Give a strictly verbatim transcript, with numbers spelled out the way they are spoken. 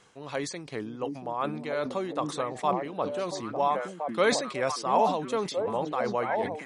喺星期六晚嘅推特上發表文章時話，佢喺星期日稍後將前往大衛營。